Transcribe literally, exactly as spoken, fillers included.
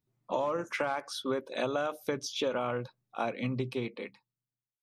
All tracks with Ella Fitzgerald are indicated.